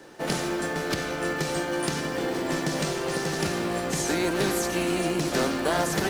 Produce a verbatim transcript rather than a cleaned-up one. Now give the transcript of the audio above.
Син людський до нас